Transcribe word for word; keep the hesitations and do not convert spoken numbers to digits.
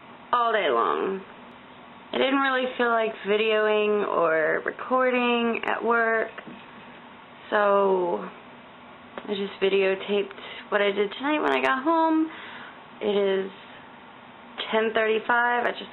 all day long. I didn't really feel like videoing or recording at work, so I just videotaped what I did tonight when I got home. It is ten thirty-five. I just